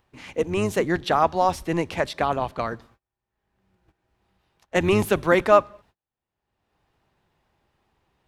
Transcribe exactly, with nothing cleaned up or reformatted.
It means that your job loss didn't catch God off guard. It means the breakup